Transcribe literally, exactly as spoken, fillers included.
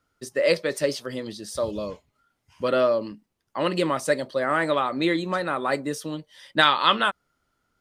it's the expectation for him is just so low. But um, I want to get my second player. I ain't gonna lie, Amir, you might not like this one. Now, I'm not